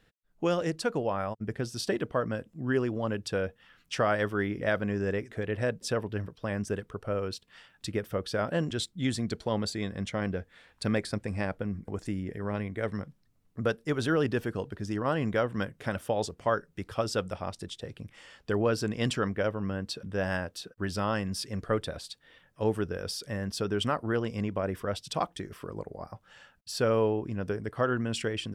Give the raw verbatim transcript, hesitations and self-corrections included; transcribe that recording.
Well, it took a while because the State Department really wanted to try every avenue that it could. It had several different plans that it proposed to get folks out and just using diplomacy and, and trying to, to make something happen with the Iranian government. But it was really difficult because the Iranian government kind of falls apart because of the hostage taking. There was an interim government that resigns in protest over this. And so there's not really anybody for us to talk to for a little while. So, you know, the, the Carter administration,